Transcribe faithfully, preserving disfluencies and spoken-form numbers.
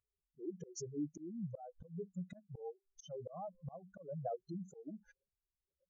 đủ trừ xin ý kiến và thống nhất với các bộ, sau đó báo cáo lãnh đạo chính phủ